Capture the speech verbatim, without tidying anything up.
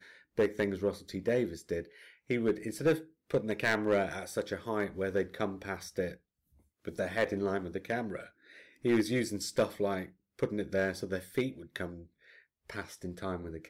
big things Russell T Davies did. He would, instead of putting the camera at such a height where they'd come past it with their head in line with the camera, he was using stuff like putting it there so their feet would come past in time with the